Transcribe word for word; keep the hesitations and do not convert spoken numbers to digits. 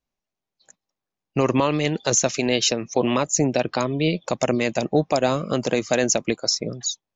Normalment es defineixen formats d'intercanvi que permeten operar entre diferents aplicacions.